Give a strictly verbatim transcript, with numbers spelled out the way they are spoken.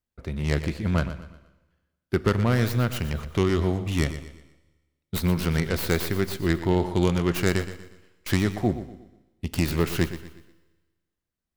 ніяких імен. Тепер має значення, хто його вб'є. Знуджений есесівець, у якого холоне вечеря, чи Якуб, який звершить